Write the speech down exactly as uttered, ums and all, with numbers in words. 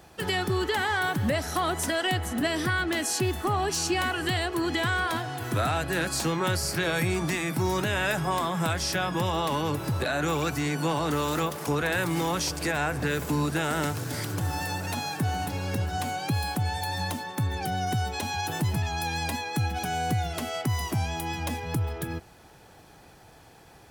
بودم به خاطرت به همه چی پشت کرده بودم. بعد تو مثل این دیوونه ها هر شبا در و دیوارا رو پر مشت کرده بودم.